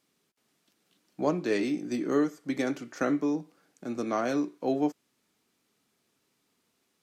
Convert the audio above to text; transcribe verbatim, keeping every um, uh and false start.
One day the earth began to tremble and the Nile overflowed.